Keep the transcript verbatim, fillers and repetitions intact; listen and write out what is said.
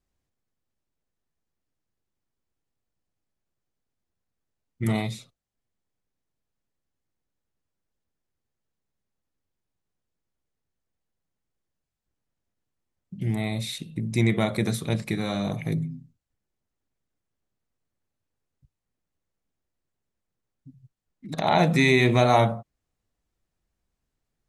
ماشي. ماشي، اديني بقى كده سؤال كده حلو. عادي بلعب.